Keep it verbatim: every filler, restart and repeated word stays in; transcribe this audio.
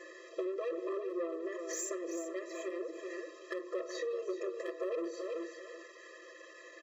On your left side, I've got three little pebbles.